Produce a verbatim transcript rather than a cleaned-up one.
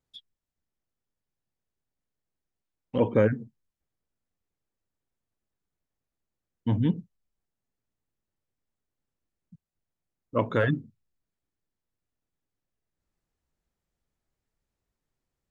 Ok. Uhum. Ok.